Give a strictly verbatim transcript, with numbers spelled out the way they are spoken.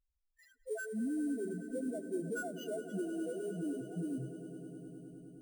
Kwa nini unapenda kuvaa shati ya rangi nyekundu?